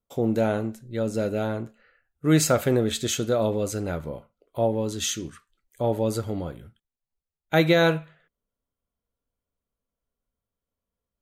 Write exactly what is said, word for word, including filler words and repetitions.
خوندند یا زدند. روی صفحه نوشته شده آواز نوا، آواز شور، آواز همایون. اگر